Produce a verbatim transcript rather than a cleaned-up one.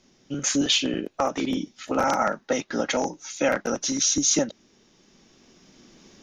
因斯是奥地利福拉尔贝格州费尔德基希县的